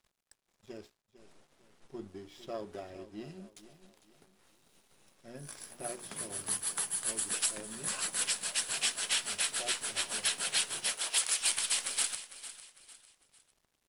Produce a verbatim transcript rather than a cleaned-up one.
just put the saw guide in and start sawing all the family and start sawing.